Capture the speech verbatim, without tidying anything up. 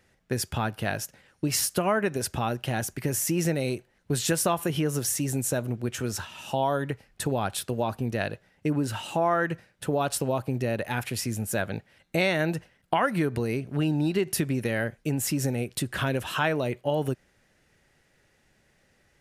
this podcast. We started this podcast because season eight was just off the heels of season seven, which was hard to watch The Walking Dead. It was hard to watch The Walking Dead after season seven. And arguably, we needed to be there in season eight to kind of highlight all the